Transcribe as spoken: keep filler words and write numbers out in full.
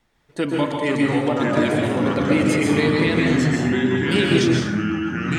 Több baktérium van a telefonon, mint a pé cé szélén, mégis